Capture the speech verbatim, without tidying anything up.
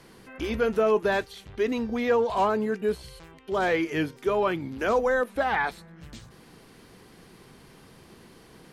Even though that spinning wheel on your display is going nowhere fast,